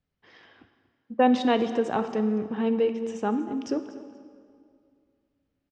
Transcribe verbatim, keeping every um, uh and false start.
Dann schneide ich das auf dem Heimweg zusammen im Zug?